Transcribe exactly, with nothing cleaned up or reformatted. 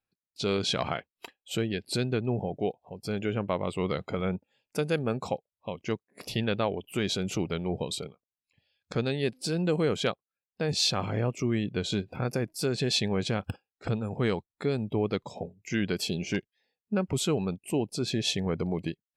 这小孩，所以也真的怒吼过，哦，真的就像爸爸说的，可能站在门口，哦，就听得到我最深处的怒吼声了，可能也真的会有效，但小孩要注意的是，他在这些行为下可能会有更多的恐惧的情绪，那不是我们做这些行为的目的，